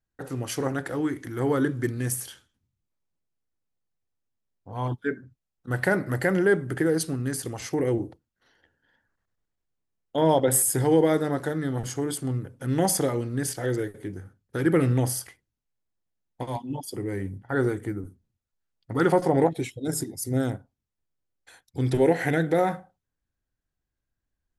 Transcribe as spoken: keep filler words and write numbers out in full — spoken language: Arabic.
الحاجات المشهورة هناك قوي اللي هو لب النسر. اه لب. مكان مكان لب كده اسمه النسر، مشهور قوي. اه بس هو بقى ده مكان مشهور اسمه النصر او النسر، حاجة زي كده تقريبا النصر. اه النصر باين حاجة زي كده. بقالي فترة ما روحتش، في ناسي الاسماء. كنت بروح هناك بقى.